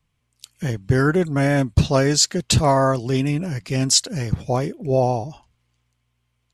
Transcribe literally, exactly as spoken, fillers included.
A bearded man plays guitar leaning against a white wall.